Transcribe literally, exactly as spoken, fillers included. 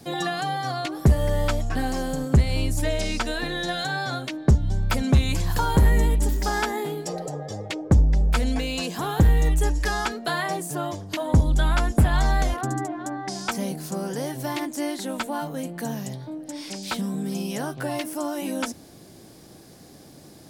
Love, good love. They say good love can be hard to find, can be hard to come by, so hold on tight. Take full advantage of what we got. Show me you're grateful, use